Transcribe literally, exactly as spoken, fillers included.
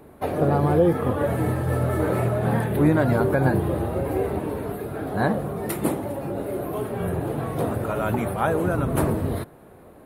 Assalamualaikum. Uyu nani? Uncle nani? Eh? Uncle Hanif. Ay, wala na.